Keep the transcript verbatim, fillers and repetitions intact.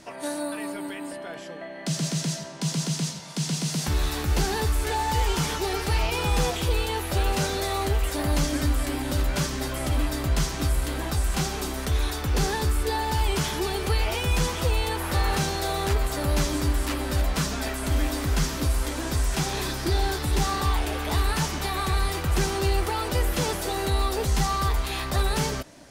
That is a bit special. Looks like we've been here for a long time. Looks like we've been here for a long time. Looks like I've gone through you wrong, 'cause it's a long shot. I'm